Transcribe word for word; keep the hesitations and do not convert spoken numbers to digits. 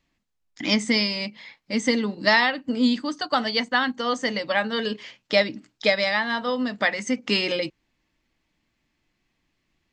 ese, ese lugar. Y justo cuando ya estaban todos celebrando el, que, hab- que había ganado, me parece que el